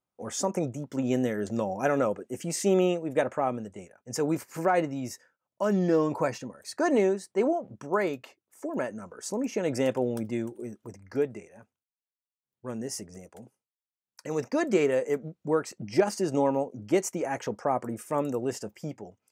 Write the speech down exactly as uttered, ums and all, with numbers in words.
or something deeply in there is null. I don't know, but if you see me, we've got a problem in the data. And so we've provided these unknown question marks. Good news, they won't break format numbers. So let me show an example when we do with, with good data. Run this example. And with good data, it works just as normal, gets the actual property from the list of people.